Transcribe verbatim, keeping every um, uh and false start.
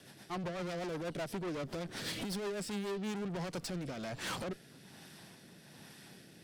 हम बहुत ज़्यादा लग जाए, ट्रैफिक हो जाता है, इस वजह से ये भी रूल बहुत अच्छा निकाला है। और